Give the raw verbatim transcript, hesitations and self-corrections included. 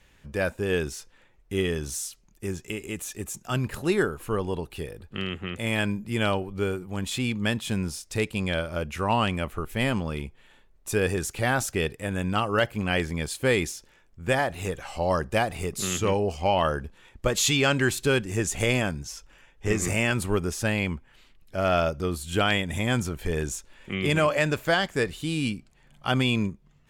death is, is, is it's, it's unclear for a little kid. Mm-hmm. And, you know, the, when she mentions taking a, a drawing of her family to his casket and then not recognizing his face, that hit hard. That hit mm-hmm. so hard, but she understood his hands. His mm-hmm. hands were the same, uh, those giant hands of his, mm-hmm. you know, and the fact that he, I mean,